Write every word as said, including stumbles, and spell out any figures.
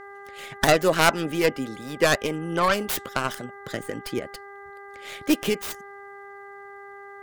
Also haben wir die Lieder in neun Sprachen präsentiert. Die Kids